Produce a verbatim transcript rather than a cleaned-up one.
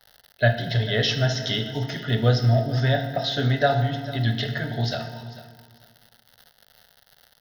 La pie-grièche masquée occupe les boisements ouverts parsemés d'arbustes et de quelques gros arbres.